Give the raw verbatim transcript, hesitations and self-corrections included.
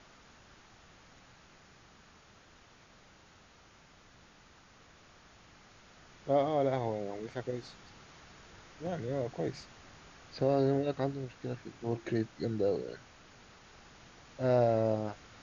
اه اه لا هو مدافع كويس. يعني اه كويس. سواء زي ما بقولك عنده مشكلة في الورك ريت جامدة أوي يعني. آه